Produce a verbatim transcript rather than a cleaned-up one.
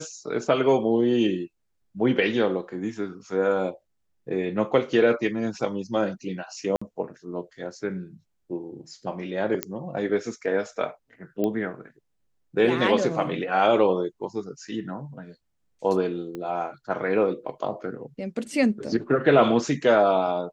es, es algo muy, muy bello lo que dices, o sea, eh, no cualquiera tiene esa misma inclinación por lo que hacen tus familiares, ¿no? Hay veces que hay hasta repudio de- del negocio Claro, familiar o de cosas así, ¿no? Eh, o de la carrera del papá, pero cien por pues ciento. yo creo que la música